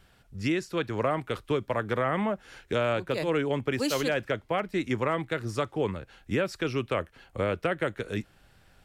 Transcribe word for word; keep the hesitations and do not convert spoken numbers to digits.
действовать в рамках той программы, okay. которую он представляет Вы... как партия, и в рамках закона. Я скажу так, так как...